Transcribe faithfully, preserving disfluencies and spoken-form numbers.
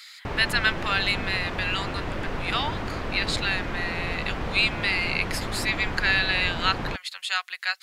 בעצם הם פועלים בלונדון ובניו יורק, יש להם אירועים אקסקלוסיביים כאלה רק למשתמשי האפליקציה.